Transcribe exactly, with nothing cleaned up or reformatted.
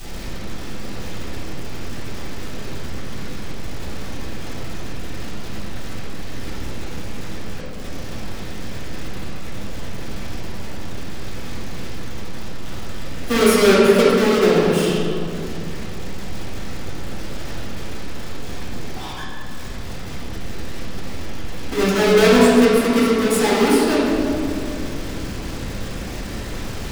Nós devemos pensar nisso.